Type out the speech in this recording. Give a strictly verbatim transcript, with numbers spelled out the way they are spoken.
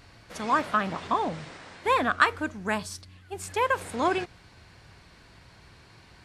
till I find a home. Then I could rest instead of floating